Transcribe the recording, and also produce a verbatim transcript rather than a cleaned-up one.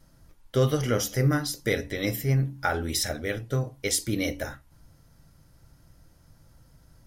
Todos los temas pertenecen a Luis Alberto Spinetta.